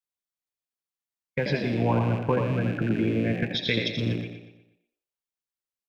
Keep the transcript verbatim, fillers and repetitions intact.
Cassidy won an appointment to the United States military.